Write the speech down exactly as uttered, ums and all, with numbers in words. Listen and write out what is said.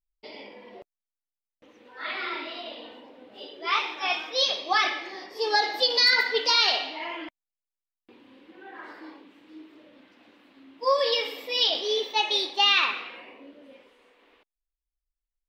She works in a hospital. Who is she? He is a teacher.